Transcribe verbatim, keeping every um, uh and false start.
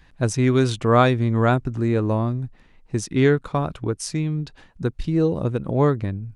As he was driving rapidly along, his ear caught what seemed the peal of an organ.